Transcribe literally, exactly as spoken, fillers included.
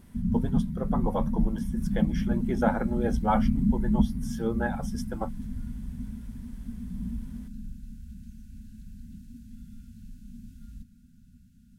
Povinnost propagovat komunistické myšlenky zahrnuje zvláštní povinnost silné a systematické